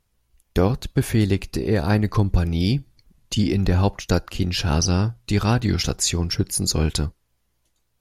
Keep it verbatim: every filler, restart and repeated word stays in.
Dort befehligte er eine Kompanie, die in der Hauptstadt Kinshasa die Radiostation schützen sollte.